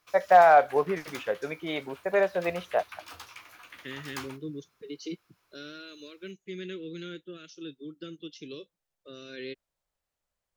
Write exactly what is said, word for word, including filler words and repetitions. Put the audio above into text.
একটা গভীর বিষয়। তুমি কি বুঝতে পেরেছো জিনিসটা? হ্যাঁ, হ্যাঁ বন্ধু বুঝতে পেরেছি। আহ মর্গান ফ্রিম্যানের অভিনয় তো আসলে দুর্দান্ত ছিল। আহ